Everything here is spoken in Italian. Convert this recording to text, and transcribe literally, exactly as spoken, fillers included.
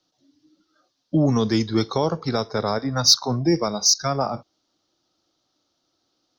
Uno dei due corpi laterali nascondeva la scala a